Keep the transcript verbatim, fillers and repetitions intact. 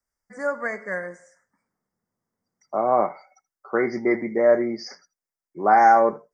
Deal breakers. Ah, crazy baby daddies, loud,